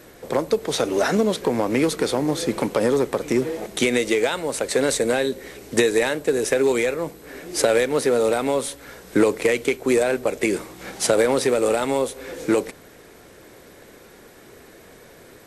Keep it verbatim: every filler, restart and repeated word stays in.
Pronto, pues saludándonos como amigos que somos y compañeros de partido. Quienes llegamos a Acción Nacional desde antes de ser gobierno, sabemos y valoramos lo que hay que cuidar al partido. Sabemos y valoramos lo que...